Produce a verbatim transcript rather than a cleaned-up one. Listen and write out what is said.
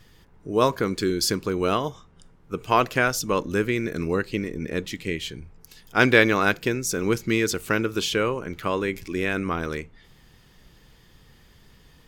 Welcome to Simply Well, the podcast about living and working in education. I'm Daniel Atkins, and with me is a friend of the show and colleague, Leanne Miley.